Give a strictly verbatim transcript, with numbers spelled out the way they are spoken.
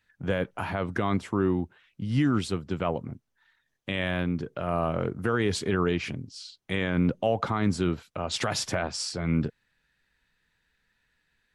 that have gone through years of development and uh, various iterations and all kinds of uh, stress tests and